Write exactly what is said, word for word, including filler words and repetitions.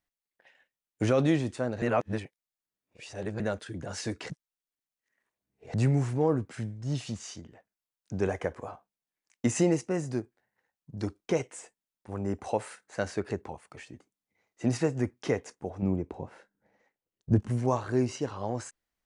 Aujourd'hui, je vais te faire une révélation. Puis ça dépend d'un truc, d'un secret. Du mouvement le plus difficile de la capoeira. Et c'est une espèce de, de quête pour les profs. C'est un secret de prof que je te dis. C'est une espèce de quête pour nous les profs. De pouvoir réussir à enseigner